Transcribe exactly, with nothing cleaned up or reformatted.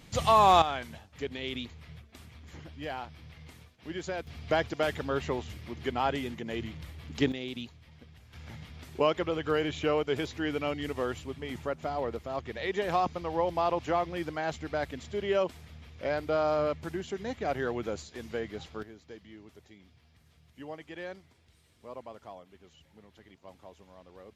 It's on. Gennady. Yeah. We just had back-to-back commercials with Gennady and Gennady. Gennady. Welcome to the greatest show in the history of the known universe with me, Fred Fowler, the Falcon. A J Hoffman, the role model. John Lee, the master, back in studio. And uh, producer Nick out here with us in Vegas for his debut with the team. If you want to get in, well, don't bother calling because we don't take any phone calls when we're on the road.